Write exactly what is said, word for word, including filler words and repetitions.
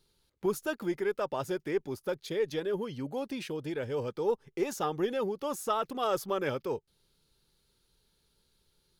પુસ્તક વિક્રેતા પાસે તે પુસ્તક છે જેને હું યુગોથી શોધી રહ્યો હતો, એ સાંભળીને હું તો સાતમા આસમાને હતો.